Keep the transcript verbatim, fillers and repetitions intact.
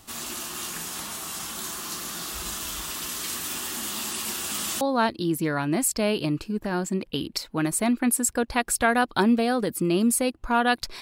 A whole lot easier on this day in two thousand eight, when a San Francisco tech startup unveiled its namesake product,